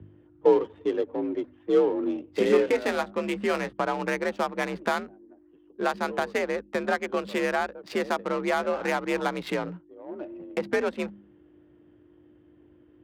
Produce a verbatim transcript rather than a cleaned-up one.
por si le condizioni si surgiesen las condiciones para un regreso a Afganistán, la Santa Sede tendrá que considerar si es apropiado reabrir la misión. Espero sin